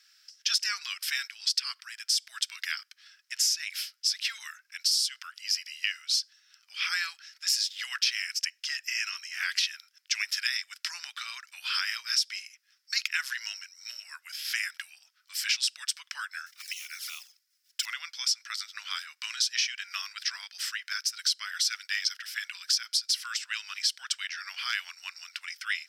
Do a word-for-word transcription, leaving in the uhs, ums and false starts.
Just download FanDuel's top-rated sportsbook app. It's safe, secure, and super easy to use. Ohio, this is your chance to get in on the action. Join today with promo code OhioSB. Make every moment more with FanDuel, official sportsbook partner of the N F L. twenty-one plus and present in Ohio. Bonus issued in non-withdrawable free bets that expire seven days after FanDuel accepts its first real money sports wager in Ohio on one one twenty-three.